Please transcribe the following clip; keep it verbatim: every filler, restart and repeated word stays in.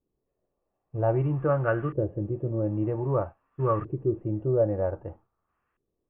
Labirintoan galduta sentitu nuen nire burua zu aurkitu zintudanera arte.